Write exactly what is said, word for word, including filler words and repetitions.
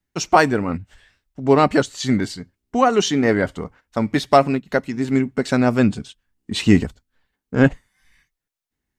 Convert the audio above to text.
το Spider-Man, που μπορώ να πιάσω τη σύνδεση. Πού άλλο συνέβη αυτό? Θα μου πεις υπάρχουν και κάποιοι δύσμηροι που παίξανε Avengers. Ισχύει και αυτό. Ε?